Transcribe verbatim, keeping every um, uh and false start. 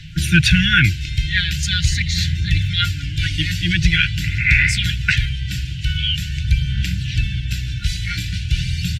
What's the time? Yeah, it's uh, six thirty-five in the morning. You, you meant to go. Sorry.